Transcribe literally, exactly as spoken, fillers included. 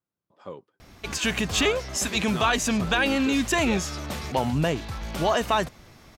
Pope. Extra ka-ching so we can buy some banging new things? Well, mate, what if I...